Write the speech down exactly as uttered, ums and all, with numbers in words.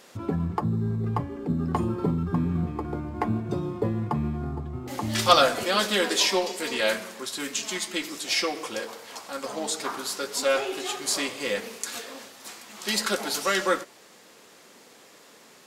Hello, the idea of this short video was to introduce people to short clip and the horse clippers that, uh, that you can see here. These clippers are very, very